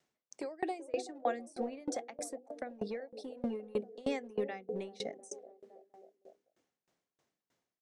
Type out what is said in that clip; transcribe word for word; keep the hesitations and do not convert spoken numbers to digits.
The organization wanted Sweden to exit from the European Union and the United Nations.